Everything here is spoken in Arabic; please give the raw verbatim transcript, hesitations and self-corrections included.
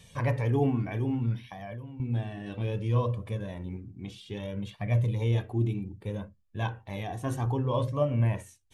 حاجات علوم علوم علوم آه، رياضيات وكده يعني، مش مش حاجات اللي هي كودينج وكده، لا هي اساسها كله اصلا ماس.